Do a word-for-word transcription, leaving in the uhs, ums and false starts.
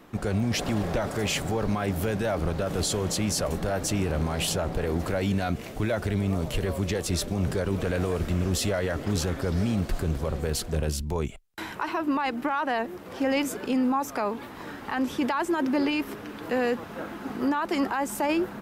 că nu știu dacă își vor mai vedea vreodată soții sau tații rămași sapere Ucraina. Cu lacrimi în ochi, refugiații spun că rudele lor din Rusia îi acuză că mint când vorbesc de război. I have my brother, he lives in Moscow and he does not believe uh, not in I say